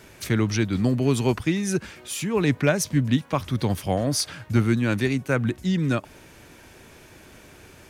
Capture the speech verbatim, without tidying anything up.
fait l'objet de nombreuses reprises sur les places publiques partout en France, devenu un véritable hymne